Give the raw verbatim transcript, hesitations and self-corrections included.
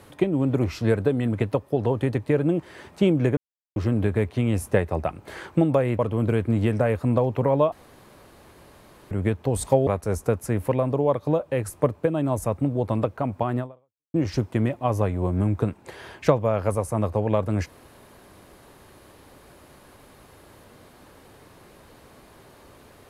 өткен өндірушілерді мемлекеттік қолдау тетіктерінің тиімділігін жөніндегі кеңесте айтылды. Мұндай өндіретін елді айқындау туралы тосқау процесті цифрландыру арқылы экспортпен айналысатын отандық компанияларға жүктеме азаюы мүмкін. Жалпы қазақстандық тауарлардың